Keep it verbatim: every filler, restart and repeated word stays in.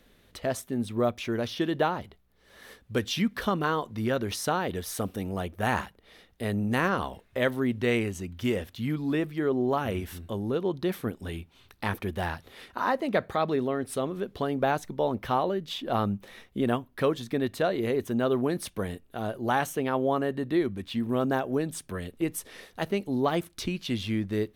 intestines ruptured. I should have died. But you come out the other side of something like that, and now every day is a gift. You live your life mm-hmm. a little differently after that. I think I probably learned some of it playing basketball in college. Um, you know, coach is going to tell you, hey, it's another wind sprint. Uh, last thing I wanted to do, but you run that wind sprint. It's, I think life teaches you that